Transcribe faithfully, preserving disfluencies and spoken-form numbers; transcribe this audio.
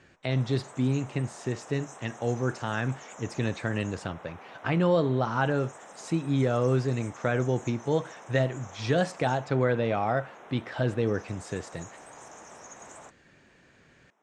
and just being consistent, and over time, it's going to turn into something. I know a lot of C E Os and incredible people that just got to where they are because they were consistent.